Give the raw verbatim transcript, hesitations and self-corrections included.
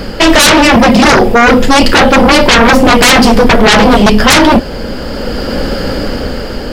ये वीडियो को ट्वीट करते हुए कांग्रेस नेता जीतू पटवारी ने लिखा कि